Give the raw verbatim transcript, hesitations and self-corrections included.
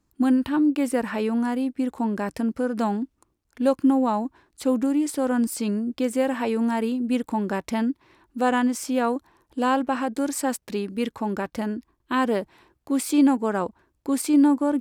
मोनथाम गेजेर हायुंआरि बिरखं गाथोनफोर दं, लखनऊआव चौधुरी चरण सिं गेजेर हायुंआरि बिरखं गाथोन, वाराणसीआव लाल बाहादुर शास्त्री बिरखं गाथोन आरो कुशीनगरआव कुशीनगर